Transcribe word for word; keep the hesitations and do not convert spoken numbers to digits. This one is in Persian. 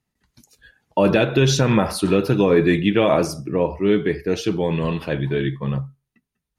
عادت داشتم محصولات قاعدگی را از راهرو بهداشت بانوان خریداری کنم.